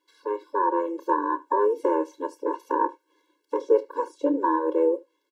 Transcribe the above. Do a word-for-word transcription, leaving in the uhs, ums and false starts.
a chwarae'n dda oedd e wythnos diwethaf, felly'r cwestiwn mawr yw,